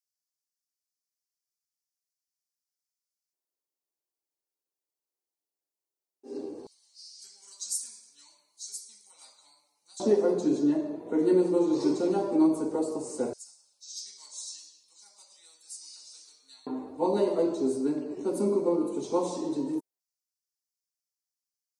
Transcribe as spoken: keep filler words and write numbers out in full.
W naszej ojczyźnie pragniemy złożyć życzenia płynące prosto z serca. Życzliwości, ducha patriotyzmu każdego dnia, wolnej ojczyzny, szacunku wobec przeszłości i dziedzictwa.